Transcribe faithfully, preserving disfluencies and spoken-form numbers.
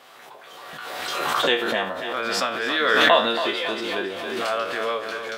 Stay for camera. Oh, is this on video or? Oh, no, this is, this is video. No, I don't do well with video.